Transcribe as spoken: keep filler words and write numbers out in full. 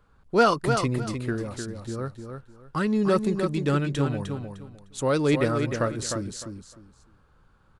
Well, continued the curiosity dealer, I knew nothing could be done until morning, so I lay down and tried to sleep.